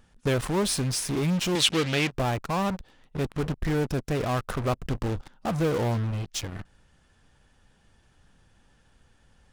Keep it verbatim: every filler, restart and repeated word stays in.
Therefore, since the angels were made by God, it would appear that they are corruptible of their own nature.